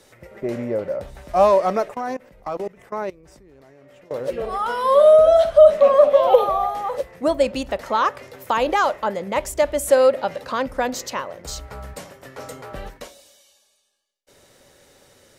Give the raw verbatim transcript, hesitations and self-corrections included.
Baby Yoda. Oh, I'm not crying. I will be crying soon, I am sure. Oh. Will they beat the clock? Find out on the next episode of the Con Crunch Challenge.